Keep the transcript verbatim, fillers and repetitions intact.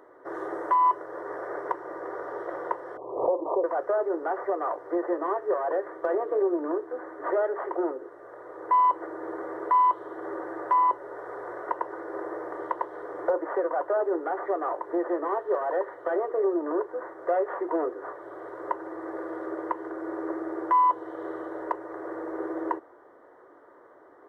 Observatório Nacional, dezenove horas, quarenta e um minutos, zero segundos. Observatório Nacional, dezenove horas, quarenta e um minutos, dez segundos.